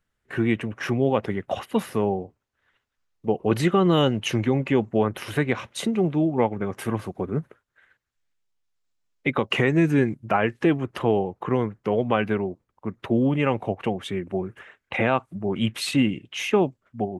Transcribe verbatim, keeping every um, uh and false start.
그게 좀 규모가 되게 컸었어. 뭐 어지간한 중견기업 뭐 한 두세 개 합친 정도라고 내가 들었었거든. 그러니까 걔네들 날 때부터 그런 너 말대로 그 돈이랑 걱정 없이 뭐 대학 뭐 입시 취업 뭐